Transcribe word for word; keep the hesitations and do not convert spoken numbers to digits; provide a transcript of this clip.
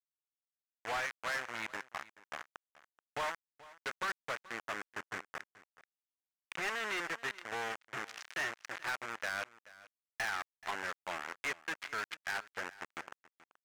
Why, why are we even talking about it? Well, the first question comes to consent. Can an individual consent to having that app on their phone if the church asks them to do it?